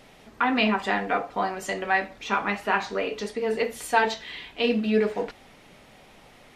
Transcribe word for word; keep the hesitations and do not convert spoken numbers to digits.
I may have to end up pulling this into my Shop My Stash late just because it's such a beautiful